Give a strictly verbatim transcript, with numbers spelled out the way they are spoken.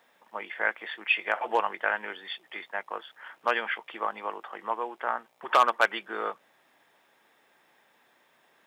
mai felkészültsége abban, amit ellenőriznek, az nagyon sok kívánnivalót hagy maga után. Utána pedig